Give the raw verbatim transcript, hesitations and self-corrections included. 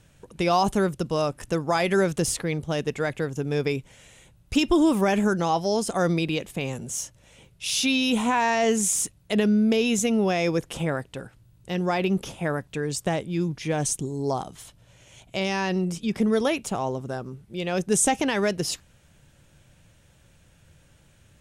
the author of the book, the writer of the screenplay, the director of the movie, people who have read her novels are immediate fans. She has an amazing way with character and writing characters that you just love. And you can relate to all of them. You know, the second I read the